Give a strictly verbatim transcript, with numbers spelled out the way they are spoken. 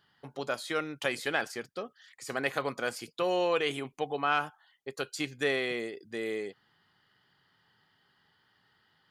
computación tradicional, ¿cierto? Que se maneja con transistores y un poco más estos chips de, de